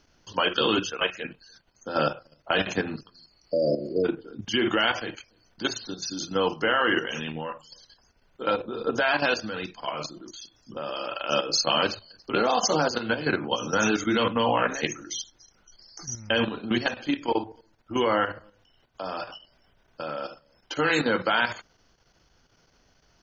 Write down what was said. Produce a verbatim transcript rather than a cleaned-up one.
my village, and I can uh, I can uh, geographic distance is no barrier anymore. Uh, that has many positives uh, uh, sides, but it also has a negative one. That is, we don't know our neighbors, mm. and we have people who are uh, uh, turning their back